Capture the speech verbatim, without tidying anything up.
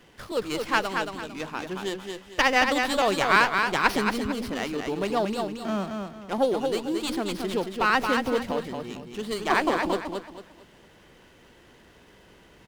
特别恰当的比喻哈，就是大家都知道牙牙神经碰起来有多么要命，嗯嗯，然后我们的阴蒂上面其实有八千多条神经，就是牙有多多。